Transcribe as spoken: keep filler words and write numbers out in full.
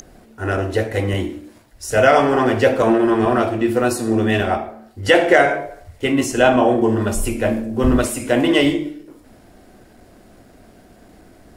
anaro jakka nyai sadaga mono nga jakka mono nga ona to difference mulo menaka jakka ken islam ma gonno mastikan gonno mastikan nyai